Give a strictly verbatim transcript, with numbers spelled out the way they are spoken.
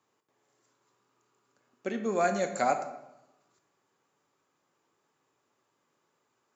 пребывание cut